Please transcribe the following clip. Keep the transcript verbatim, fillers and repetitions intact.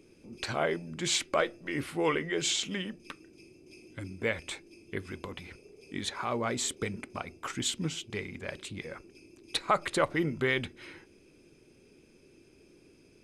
time despite me falling asleep. And that, everybody, is how I spent my Christmas Day that year, tucked up in bed,